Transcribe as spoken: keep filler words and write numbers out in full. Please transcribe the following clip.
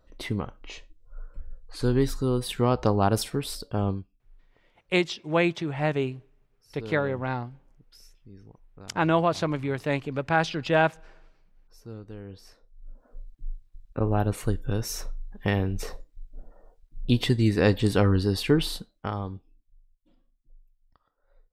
too much. So basically, let's draw out the lattice first. Um, it's way too heavy to so, carry around. Oops, I know what some of you are thinking, but Pastor Jeff. So there's a lattice like this, and each of these edges are resistors. Um,